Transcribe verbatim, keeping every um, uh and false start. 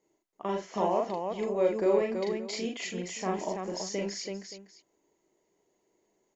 I thought you were going to teach me some of the things